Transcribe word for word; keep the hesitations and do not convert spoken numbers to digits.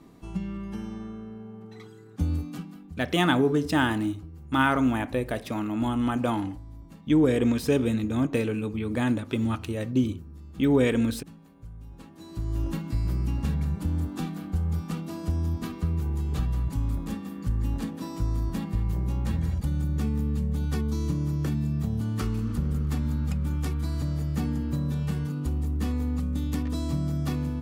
Latin awobi chani maro ng'wete ka chono mon madong. Yoweri Museveni don telo lob Uganda pi mwaka adi. Yoweri Museveni